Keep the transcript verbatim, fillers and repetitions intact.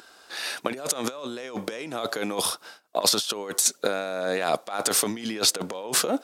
Maar die had dan wel Leo Beenhakker nog als een soort uh, ja, pater familias daarboven.